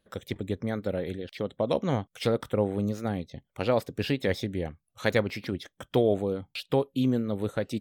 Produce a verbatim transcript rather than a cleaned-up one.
как типа GetMentor или чего-то подобного, человек, которого вы не знаете, пожалуйста, пишите о себе. Хотя бы чуть-чуть. Кто вы? Что именно вы хотите